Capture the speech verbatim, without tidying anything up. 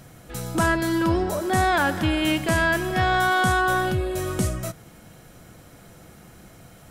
บรรลุหน้าที่การงาน